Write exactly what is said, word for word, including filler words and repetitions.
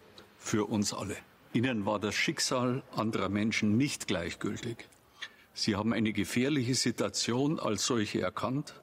Für uns alle. Ihnen war das Schicksal anderer Menschen nicht gleichgültig. Sie haben eine gefährliche Situation als solche erkannt